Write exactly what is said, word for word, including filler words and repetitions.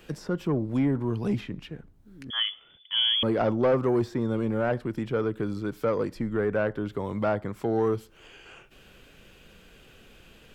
it's such a weird relationship. Like, I loved always seeing them interact with each other because it felt like two great actors going back and forth.